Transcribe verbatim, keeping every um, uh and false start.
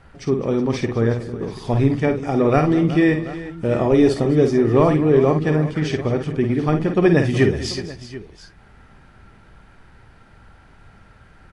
شد آیا ما شکایت خواهیم کرد، علیرغم اینکه آقای اسلامی وزیر راه این رو اعلام کردن که شکایت رو پیگیری خواهیم کرد تا به نتیجه برسیم.